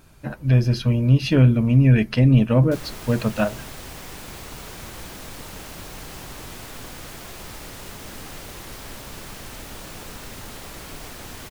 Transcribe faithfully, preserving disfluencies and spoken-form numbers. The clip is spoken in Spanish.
Desde su inicio el dominio de Kenny Roberts fue total.